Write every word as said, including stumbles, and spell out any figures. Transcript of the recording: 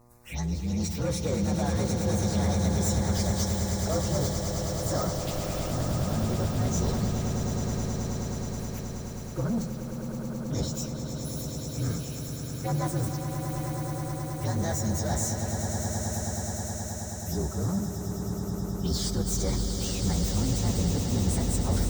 Слушайте, добавить звичайно вісімнадцять. Окей, сорок. Grund? Nichts. Hm. Dann lass uns... Dann lass uns was... Suche? Ich stutzte. Mein Freund hatte mitten im Satz auf...